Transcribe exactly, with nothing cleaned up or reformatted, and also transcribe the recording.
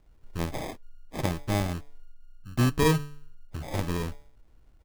This sunk down deeper and heavier.